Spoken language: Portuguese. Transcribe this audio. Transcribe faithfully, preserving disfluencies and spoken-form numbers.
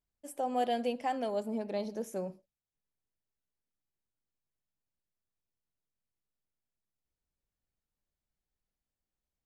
Estou morando em Canoas, no Rio Grande do Sul.